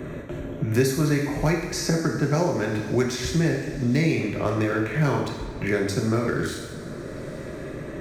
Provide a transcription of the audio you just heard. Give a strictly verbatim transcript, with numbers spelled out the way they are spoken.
This was a quite separate development which Smith named on their account Jensen Motors.